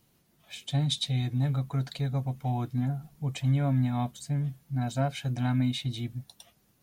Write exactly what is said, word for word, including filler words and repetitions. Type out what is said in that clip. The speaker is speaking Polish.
"Szczęście jednego krótkiego popołudnia uczyniło mnie obcym na zawsze dla mej siedziby."